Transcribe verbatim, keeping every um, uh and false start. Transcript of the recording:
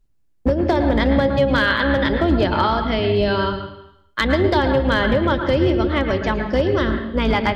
Đứng tên mình anh Minh, nhưng mà anh Minh ảnh có vợ thì uh, ảnh đứng tên, nhưng mà nếu mà ký thì vẫn hai vợ chồng ký mà. Này là tài